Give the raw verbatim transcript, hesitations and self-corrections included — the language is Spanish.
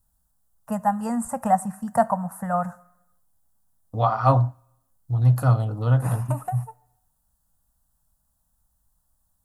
que también se clasifica como flor. Wow, única verdura que no.